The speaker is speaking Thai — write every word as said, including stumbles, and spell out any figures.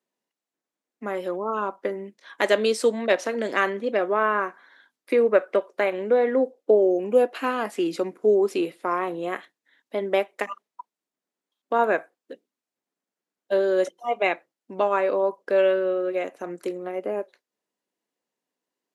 หมายถึงว่าเป็น อาจจะมีซุ้มแบบสัก หนึ่ง อันที่แบบว่าฟีลแบบตกแต่งด้วยลูกโป่ง ด้วยผ้าสีชมพู สีฟ้า อย่างเงี้ย เป็นแบ็กกราวนด์ ว่าแบบ อ เออ ใช่ แบบ Boy or Girl yeah something like that